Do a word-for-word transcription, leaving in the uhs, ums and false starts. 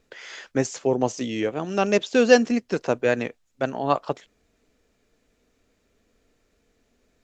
Messi forması giyiyor falan. Bunların hepsi özentiliktir tabii. Yani ben ona katılıyorum.